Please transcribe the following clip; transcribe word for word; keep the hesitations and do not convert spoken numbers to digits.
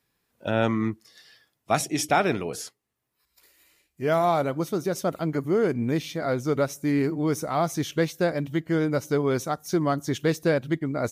Ähm, was ist da denn los? Ja, da muss man sich erst mal dran gewöhnen, nicht? Also, dass die U S A sich schlechter entwickeln, dass der U S-Aktienmarkt sich schlechter entwickelt als